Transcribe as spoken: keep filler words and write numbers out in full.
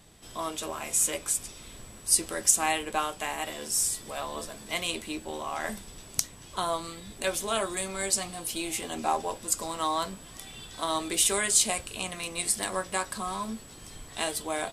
on July sixth. Super excited about that, as well as many people are. Um, there was a lot of rumors and confusion about what was going on. Um, be sure to check anime news network dot com as well